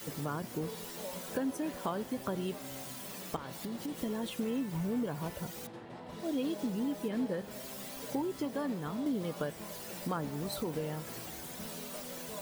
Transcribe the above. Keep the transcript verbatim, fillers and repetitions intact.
इतवार को concert hall के करीब पार्किंग की तलाश में घूम रहा था और एक मील के अंदर कोई जगह ना मिलने पर मायूस हो गया।